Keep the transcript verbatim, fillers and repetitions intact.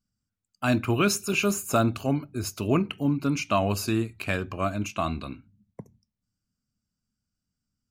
Ein touristisches Zentrum ist rund um den Stausee Kelbra entstanden.